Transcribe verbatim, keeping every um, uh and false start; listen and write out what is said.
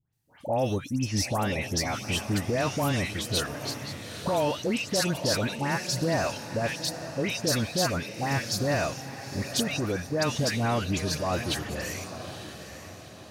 All with easy financing options through Dell Financial Service. Call eight seven seven, A S K, D E L L. That's eight seven seven, A S K, D E L L. And speak with a Dell Technologies advisor today.